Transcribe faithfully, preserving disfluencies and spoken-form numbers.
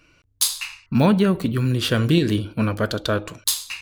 Moja ukijumlisha mbili unapata tatu.